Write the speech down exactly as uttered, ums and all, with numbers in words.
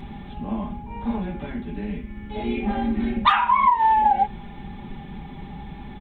Strong. Call Empire today. eight hundred